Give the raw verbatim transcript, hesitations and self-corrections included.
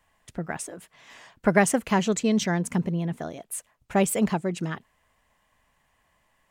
Progressive. Progressive Casualty Insurance Company and Affiliates. Price and coverage match.